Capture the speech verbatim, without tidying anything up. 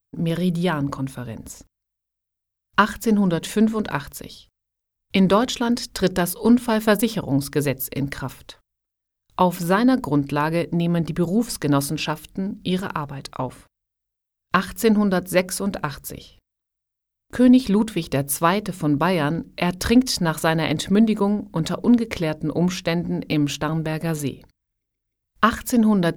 Meridian-Konferenz. achtzehnhundertfünfundachtzig. In Deutschland tritt das Unfallversicherungsgesetz in Kraft. Auf seiner Grundlage nehmen die Berufsgenossenschaften ihre Arbeit auf. achtzehnhundertsechsundachtzig. König Ludwig der Zweite von Bayern ertrinkt nach seiner Entmündigung unter ungeklärten Umständen im Starnberger See. achtzehnhundertsiebenundachtzig